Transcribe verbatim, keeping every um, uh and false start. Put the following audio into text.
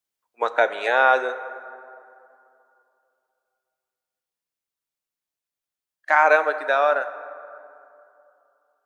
uma caminhada. Caramba, que da hora!